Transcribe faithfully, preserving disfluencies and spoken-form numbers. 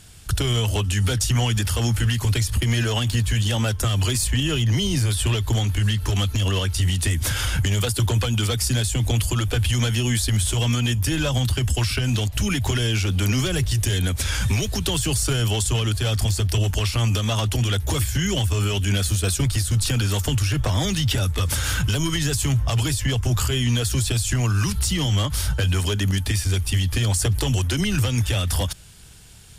Du bâtiment et des travaux publics ont exprimé leur inquiétude hier matin à Bressuire. Ils misent sur la commande publique pour maintenir leur activité. Une vaste campagne de vaccination contre le papillomavirus sera menée dès la rentrée prochaine dans tous les collèges de Nouvelle-Aquitaine. Montcoutan-sur-Sèvre sera le théâtre en septembre prochain d'un marathon de la coiffure en faveur d'une association qui soutient des enfants touchés par un handicap. La mobilisation à Bressuire pour créer une association l'outil en main. Elle devrait débuter ses activités en septembre deux mille vingt-quatre.